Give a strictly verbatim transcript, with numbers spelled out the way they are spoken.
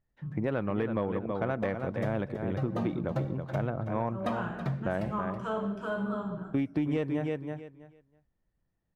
Thứ nhất là nó lên màu nó cũng khá là đẹp, và thứ hai là cái hương vị nó cũng khá là ngon. Đấy, ngon, thơm thơm hơn. Tuy tuy nhiên nhé,